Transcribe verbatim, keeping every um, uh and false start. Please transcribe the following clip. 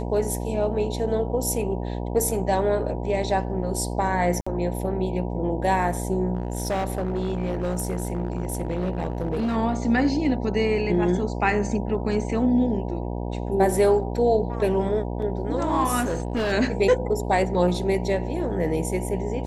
coisas que realmente eu não consigo. Tipo assim, dar uma, viajar com meus pais, com a minha família para um lugar, assim, só a família, nossa, ia ser, ia ser bem legal também. Nossa, imagina poder levar Uhum. seus pais assim pra conhecer o mundo. Tipo, Fazer o tour pelo mundo, nossa. Se nossa. bem que meus pais morrem de medo de avião, né? Nem sei se eles